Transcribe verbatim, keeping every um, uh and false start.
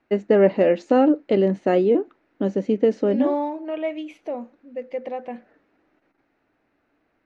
Es The Rehearsal, el ensayo. No sé si te suena. No, no la he visto. ¿De qué trata?